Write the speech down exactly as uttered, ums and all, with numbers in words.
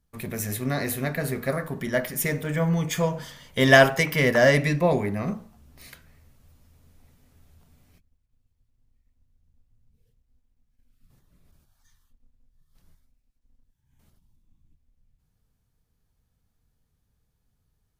Porque pues es una, es una canción que recopila, que siento yo mucho el arte que era David Bowie, ¿no?